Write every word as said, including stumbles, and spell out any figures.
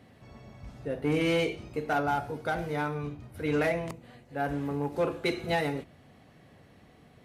Jadi kita lakukan yang free length dan mengukur pitnya yang